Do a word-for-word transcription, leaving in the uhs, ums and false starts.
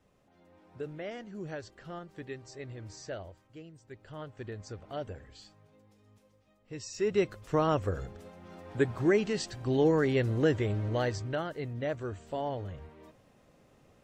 The man who has confidence in himself gains the confidence of others. Hasidic proverb: the greatest glory in living lies not in never falling,